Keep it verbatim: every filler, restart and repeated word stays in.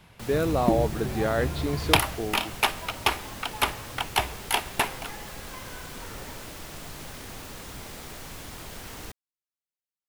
Bela obra de arte em seu fogo.